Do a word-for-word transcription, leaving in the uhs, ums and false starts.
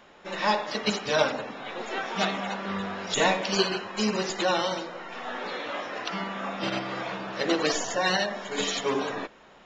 had to be done. Jackie, he was gone, and it was sad for sure.